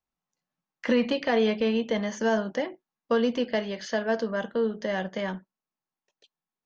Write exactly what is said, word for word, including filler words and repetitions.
Kritikariek egiten ez badute, politikariek salbatu beharko dute artea.